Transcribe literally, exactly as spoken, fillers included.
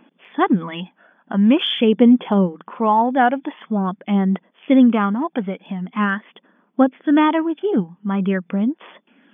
Suddenly, a misshapen toad crawled out of the swamp and, sitting down opposite him, asked, "What's the matter with you, my dear prince?"